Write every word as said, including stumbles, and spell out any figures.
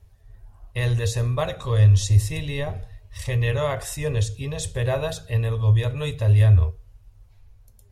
El desembarco en Sicilia generó acciones inesperadas en el gobierno italiano.